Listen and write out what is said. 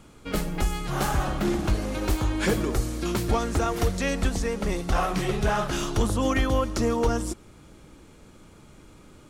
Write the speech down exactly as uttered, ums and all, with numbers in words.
Hello. Kwanza wote tuseme amina. Uzuri wote was